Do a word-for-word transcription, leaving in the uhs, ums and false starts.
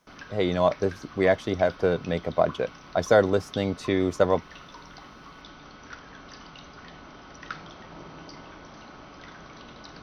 Hey, you know what? This we actually have to make a budget. I started listening to several